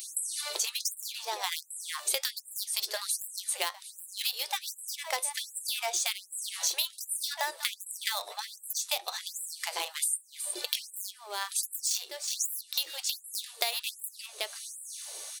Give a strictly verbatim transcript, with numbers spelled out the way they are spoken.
地道になりながら瀬戸に暮らす人の生活がより豊かな活動をしていらっしゃる市民企業団体をお招きしてお話を伺います。今日は市戸市岐阜市団体連絡